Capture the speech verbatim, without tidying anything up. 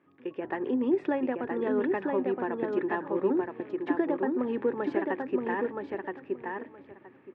Kegiatan ini selain dapat menyalurkan hobi para pecinta burung, juga dapat menghibur masyarakat sekitar, masyarakat sekitar